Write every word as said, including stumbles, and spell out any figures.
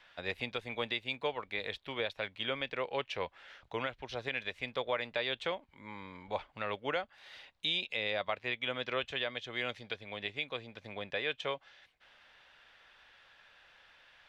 de ciento cincuenta y cinco, porque estuve hasta el kilómetro ocho con unas pulsaciones de ciento cuarenta y ocho, mmm, buah, una locura, y eh, a partir del kilómetro ocho ya me subieron ciento cincuenta y cinco, ciento cincuenta y ocho.